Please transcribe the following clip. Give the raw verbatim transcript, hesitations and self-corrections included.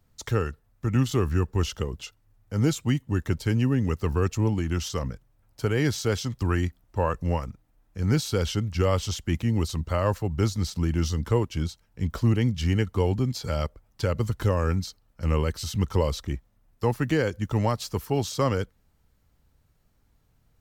It's Kurt, producer of Your Push Coach, and this week we're continuing with the Virtual Leaders Summit. Today is Session three, Part one. In this session, Josh is speaking with some powerful business leaders and coaches, including Gina Golden-Sapp, Tabitha Carnes, and Alexis McCloskey. Don't forget, you can watch the full summit